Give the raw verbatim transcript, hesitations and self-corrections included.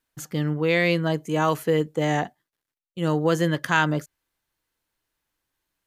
and wearing like the outfit that, you know, was in the comics.